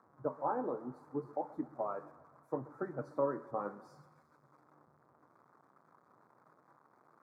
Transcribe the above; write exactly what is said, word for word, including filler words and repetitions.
the island was occupied from prehistoric times.